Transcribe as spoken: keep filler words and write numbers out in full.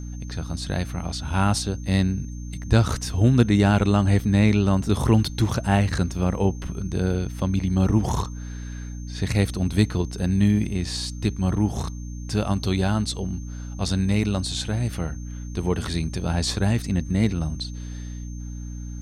Ik zag een schrijver als Haase en ik dacht, honderden jaren lang heeft Nederland de grond toegeëigend waarop de familie Maroeg zich heeft ontwikkeld. En nu is Tip Maroeg te Antilliaans om als een Nederlandse schrijver te worden gezien, terwijl hij schrijft in het Nederlands.